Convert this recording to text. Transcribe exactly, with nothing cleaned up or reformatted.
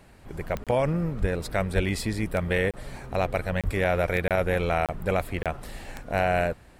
de Capon, dels Camps Elisis i també a l'aparcament que hi ha darrere de la, de la fira. Eh,